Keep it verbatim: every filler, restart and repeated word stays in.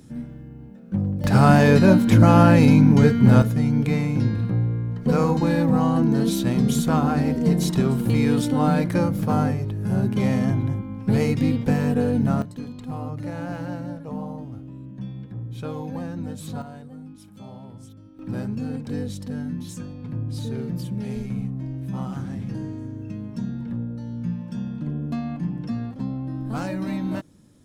Tired of trying with nothing gained. Though we're on the same side, it still feels like a fight again. Maybe better not to talk at all. So when the silence falls, then the distance suits me fine. I remember